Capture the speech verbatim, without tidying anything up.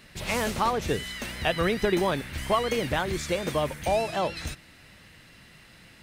and polishes. At Marine thirty-one, quality and value stand above all else.